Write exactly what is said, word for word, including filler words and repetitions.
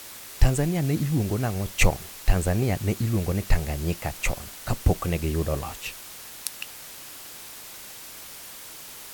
Tanzania ne iluongo nang'o chon? Tanzania ne iluongo ni Tanganyika chon kapok ne giyudo loch.